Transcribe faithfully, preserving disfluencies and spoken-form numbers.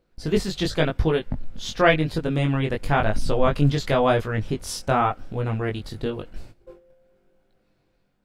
So this is just going to put it straight into the memory of the cutter, so I can just go over and hit start when I'm ready to do it.